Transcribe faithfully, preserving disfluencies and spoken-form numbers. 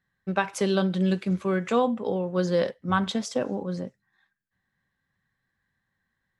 back to London looking for a job, or was it Manchester? What was it?